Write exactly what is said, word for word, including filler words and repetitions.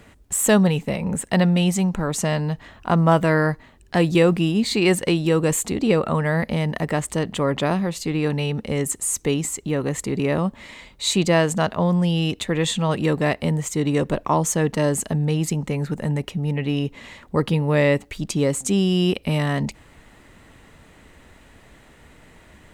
so many things. An amazing person, a mother, a yogi. She is a yoga studio owner in Augusta, Georgia. Her studio name is Space Yoga Studio. She does not only traditional yoga in the studio, but also does amazing things within the community, working with P T S D and